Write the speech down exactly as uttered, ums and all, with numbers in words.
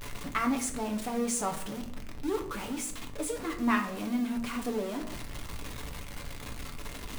Anne exclaimed very softly, "Your Grace, isn't that Marian in her cavalier?"